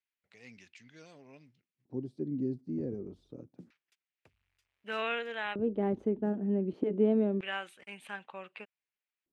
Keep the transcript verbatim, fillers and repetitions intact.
En geç çünkü ya oranın polislerin gezdiği yer orası zaten. Doğrudur abi. Gerçekten hani bir şey diyemiyorum. Biraz insan korkuyor.